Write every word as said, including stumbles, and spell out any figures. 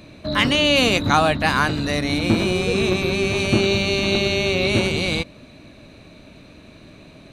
అనే కవట అందరే